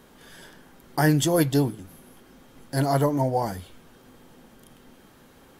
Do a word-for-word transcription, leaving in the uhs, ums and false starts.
I enjoy doing, and I don't know why.